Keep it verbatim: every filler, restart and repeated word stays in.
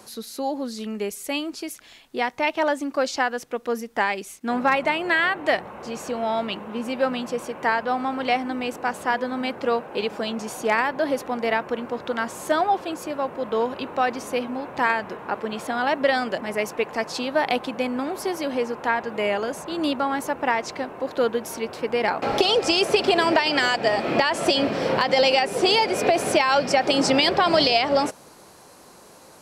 sussurros de indecentes e até aquelas encoxadas propositais. Não vai dar em nada, disse um homem, visivelmente excitado, a uma mulher no mês passado no metrô. Ele foi indiciado, responderá por importunação ofensiva ao pudor e pode ser multado. A punição ela é branda, mas a expectativa é que denúncias e o resultado delas inibam essa prática por todo o Distrito Federal. Quem disse que não dá em nada? Dá sim. A Delegacia Especial de Atendimento à Mulher lançou